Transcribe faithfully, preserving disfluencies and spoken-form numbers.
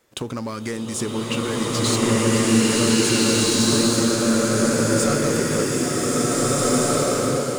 talking about getting disabled children into school. South Africa.